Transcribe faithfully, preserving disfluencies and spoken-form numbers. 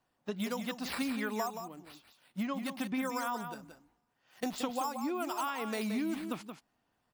that you don't get to see your loved ones. You don't get to be around them. And so while you and I may use the